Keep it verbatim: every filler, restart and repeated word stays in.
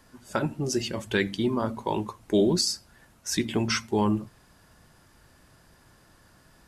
Fanden sich auf der Gemarkung Boos Siedlungsspuren.